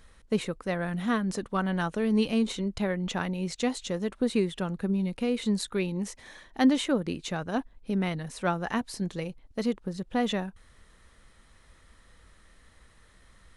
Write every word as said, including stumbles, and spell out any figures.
They shook their own hands at one another in the ancient Terran Chinese gesture that was used on communication screens, and assured each other, Jimenez rather absently, that it was a pleasure.